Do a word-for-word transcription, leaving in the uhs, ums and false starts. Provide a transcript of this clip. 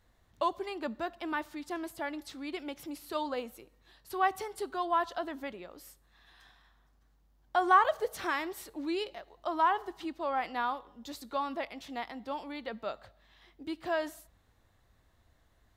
Opening a book in my free time and starting to read it makes me so lazy. So I tend to go watch other videos. A lot of the times, we, a lot of the people right now just go on their internet and don't read a book because